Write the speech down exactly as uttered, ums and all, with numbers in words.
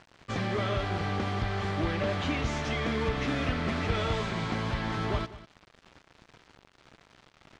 kissed you, I couldn't become